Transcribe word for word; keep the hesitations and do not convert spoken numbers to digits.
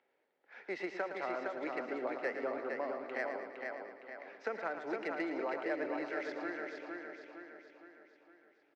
You see, sometimes we can be like that younger monk, can't we? Sometimes we can be like Ebenezer Scrooge.